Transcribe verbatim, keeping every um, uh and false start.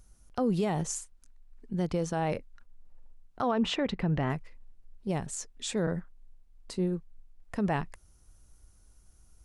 Oh, yes. That is, I... Oh, I'm sure to come back. Yes, sure. To come back.